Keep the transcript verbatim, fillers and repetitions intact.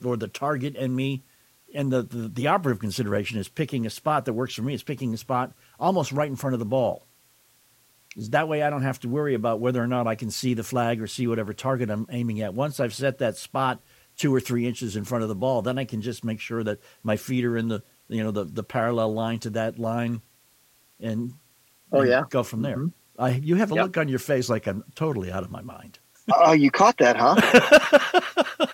or the target and me. And the, the, the operative consideration is picking a spot that works for me. It's picking a spot almost right in front of the ball. Is that way I don't have to worry about whether or not I can see the flag or see whatever target I'm aiming at. Once I've set that spot two or three inches in front of the ball, then I can just make sure that my feet are in the, you know, the, the parallel line to that line and, oh, and yeah. go from there. Mm-hmm. I, you have a yep. look on your face like I'm totally out of my mind. Oh, uh, you caught that, huh?